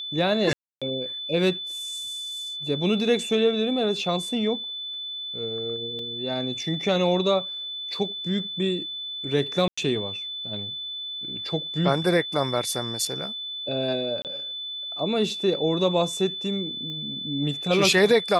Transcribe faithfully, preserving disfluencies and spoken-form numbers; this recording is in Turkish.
Yani e, evet, ya bunu direkt söyleyebilirim. Evet, şansın yok. Ee, Yani çünkü hani orada çok büyük bir reklam şeyi var. Yani e, çok büyük. Ben de reklam versem mesela. Ee, Ama işte orada bahsettiğim Şu miktarlar şey çok reklam